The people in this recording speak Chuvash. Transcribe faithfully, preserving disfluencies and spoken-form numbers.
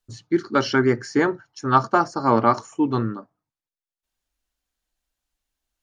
Спиртлӗ шӗвексем чӑнах та сахалрах сутӑннӑ.